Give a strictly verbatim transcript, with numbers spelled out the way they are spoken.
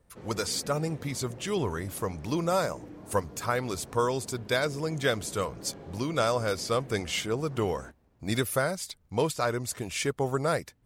with a stunning piece of jewelry from Blue Nile. From timeless pearls to dazzling gemstones, Blue Nile has something she'll adore. Need it fast? Most items can ship overnight.